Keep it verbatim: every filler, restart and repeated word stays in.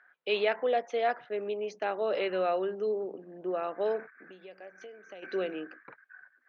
Eiakulatzeak feministago edo ahuldunduago bilakatzen zaituenik.